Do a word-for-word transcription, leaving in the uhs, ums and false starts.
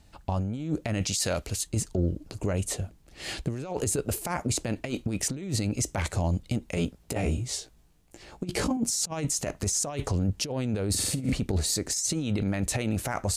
our new energy surplus is all the greater. The result is that the fat we spent eight weeks losing is back on in eight days. We can't sidestep this cycle and join those few people who succeed in maintaining fat loss